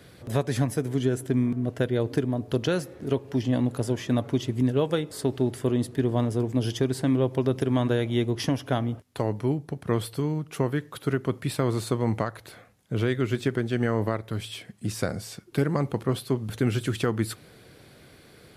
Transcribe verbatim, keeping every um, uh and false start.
W dwa tysiące dwudziestym materiał Tyrman to jazz. Rok później on ukazał się na płycie winylowej. Są to utwory inspirowane zarówno życiorysem Leopolda Tyrmanda, jak i jego książkami. To był po prostu człowiek, który podpisał ze sobą pakt, że jego życie będzie miało wartość i sens. Tyrman po prostu w tym życiu chciał być